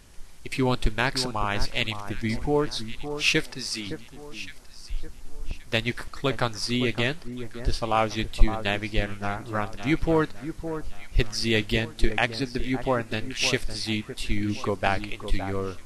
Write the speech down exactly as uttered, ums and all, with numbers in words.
If you want to maximize any of the viewports, Shift Z. Then you can click on Z again. This allows you to navigate around the viewport. Hit Z again to exit the viewport, and then Shift Z to go back into your